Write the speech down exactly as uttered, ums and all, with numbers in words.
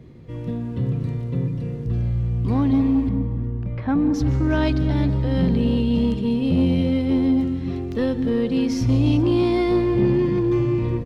Morning comes bright and early, hear the birdies singing.